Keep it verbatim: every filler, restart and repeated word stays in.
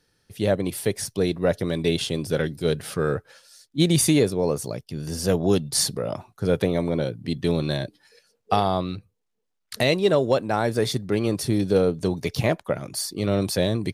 if you have any fixed blade recommendations that are good for E D C as well as like the woods, bro, because I think I'm gonna be doing that. Um, and you know what knives I should bring into the the, the campgrounds. You know what I'm saying?